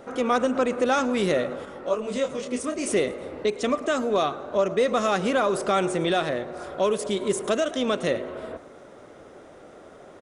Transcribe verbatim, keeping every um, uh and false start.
के मादन पर इत्तला हुई है और मुझे खुशकिस्मती से एक चमकता हुआ और बेबहा हीरा उस कान से मिला है और उसकी इस कदर कीमत है